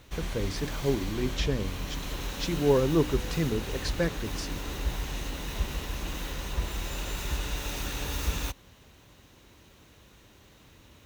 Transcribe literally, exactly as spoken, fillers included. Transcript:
Her face had wholly changed. She wore a look of timid expectancy.